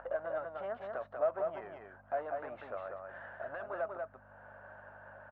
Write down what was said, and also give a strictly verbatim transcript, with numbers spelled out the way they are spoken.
And then I can't stop loving you, A and B side. And then we'll have the